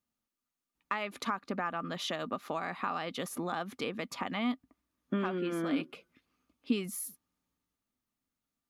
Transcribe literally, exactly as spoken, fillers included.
I've talked about on the show before how I just love David Tennant. Mm. How he's like, he's